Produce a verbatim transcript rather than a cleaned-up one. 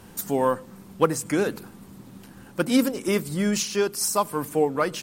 for what is good. But even if you should suffer for righteousness,